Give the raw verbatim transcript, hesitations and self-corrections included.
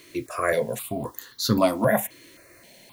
pi over four. So my reference